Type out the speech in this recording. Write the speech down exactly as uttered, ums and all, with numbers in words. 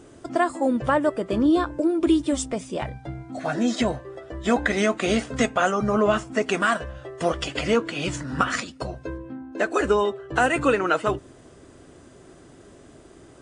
Trajo un palo que tenía un brillo especial. Juanillo, yo creo que este palo no lo has de quemar, porque creo que es mágico. De acuerdo, haré con él una flauta.